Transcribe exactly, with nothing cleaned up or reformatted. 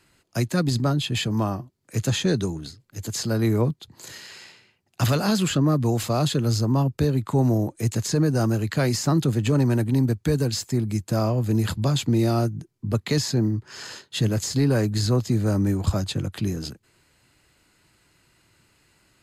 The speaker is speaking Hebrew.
הייתה בזמן ששמע את השדוז, את הצלליות, אבל אז הוא שמע בהופעה של הזמר פרי קומו את הצמד האמריקאי סנטו וג'וני מנגנים בפדל סטיל גיטר, ונכבש מיד בקסם של הצליל האקזוטי והמיוחד של הכלי הזה.